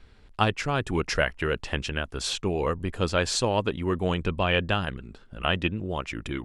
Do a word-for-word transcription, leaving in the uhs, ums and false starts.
I tried to attract your attention at the store because I saw that you were going to buy a diamond, and I didn't want you to.